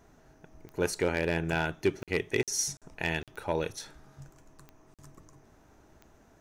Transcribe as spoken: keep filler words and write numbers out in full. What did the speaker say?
let's go ahead and uh, duplicate this and call it.